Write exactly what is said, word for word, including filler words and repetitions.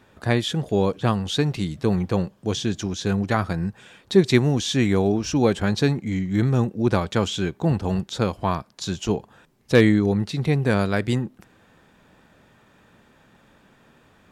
开生活，让身体动一动。我是主持人吴嘉恒。这个节目是由数位传声与云门舞蹈教室共同策划制作。在于我们今天的来宾，